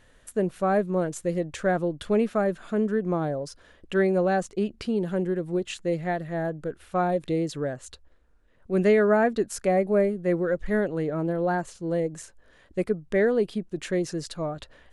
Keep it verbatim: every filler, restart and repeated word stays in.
Than five months they had traveled twenty-five hundred miles, during the last eighteen hundred of which they had had but five days' rest. When they arrived at Skagway, they were apparently on their last legs. They could barely keep the traces taut,